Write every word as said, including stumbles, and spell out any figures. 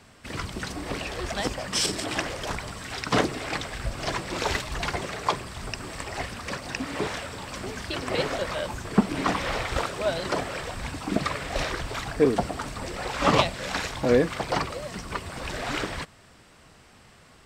It's nice. Let's keep pace with this. It was. Who? Pontiac. Oh, yeah?